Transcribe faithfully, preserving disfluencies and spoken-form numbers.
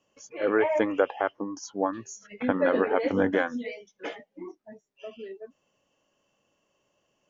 Everything that happens once can never happen again.